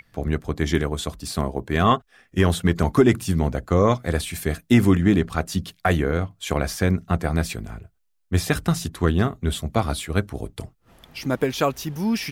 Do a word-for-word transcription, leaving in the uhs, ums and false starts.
pour mieux protéger les ressortissants européens. Et en se mettant collectivement d'accord, elle a su faire évoluer les pratiques ailleurs, sur la scène internationale. Mais certains citoyens ne sont pas rassurés pour autant. Je m'appelle Charles Thibault, je suis